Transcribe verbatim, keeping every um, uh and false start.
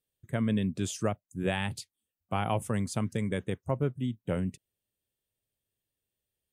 come in and disrupt that by offering something that they probably don't